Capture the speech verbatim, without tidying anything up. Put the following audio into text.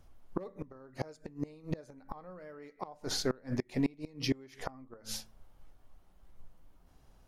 Rotenberg has been named as an honorary officer in the Canadian Jewish Congress.